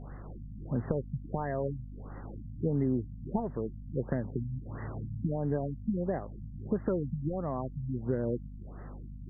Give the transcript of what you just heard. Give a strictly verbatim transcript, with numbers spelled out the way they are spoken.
when such a file in the culvert location, and uh, clean it out. Just so one off is uh,